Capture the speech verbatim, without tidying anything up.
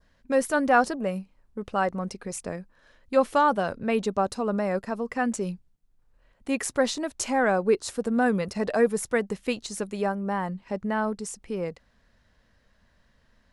"Most undoubtedly," replied Monte Cristo. "Your father, Major Bartolomeo Cavalcanti." The expression of terror which for the moment had overspread the features of the young man had now disappeared.